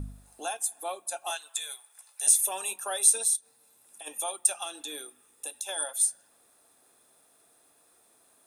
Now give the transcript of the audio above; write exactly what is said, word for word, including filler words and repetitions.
Let's vote to undo this phony crisis and vote to undo the tariffs